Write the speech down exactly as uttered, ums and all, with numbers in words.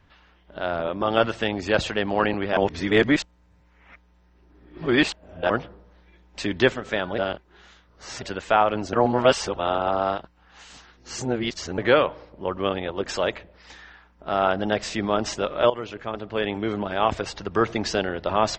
Uh, among other things, yesterday morning we had babies to different families, uh, to the Fountains and uh, and the go, Lord willing, it looks like. Uh, in the next few months, the elders are contemplating moving my office to the birthing center at the hospital.